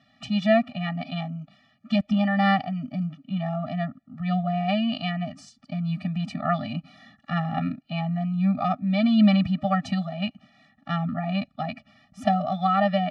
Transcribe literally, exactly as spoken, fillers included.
strategic and and get the internet and, and you know in a real way, and it's and you can be too early, um, and then you uh, many many people are too late, um, right? Like so a lot of it.